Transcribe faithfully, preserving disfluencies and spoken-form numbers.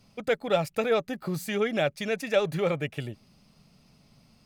ମୁଁ ତାକୁ ରାସ୍ତାରେ ଅତି ଖୁସି ହୋଇ ନାଚି ନାଚି ଯାଉଥିବାର ଦେଖିଲି।